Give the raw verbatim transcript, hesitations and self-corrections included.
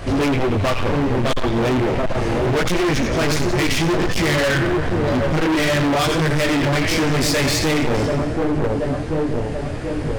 label, the buckle, the label. What you do is you place the patient in the chair, you put them in, lock their head in to make sure they stay stable.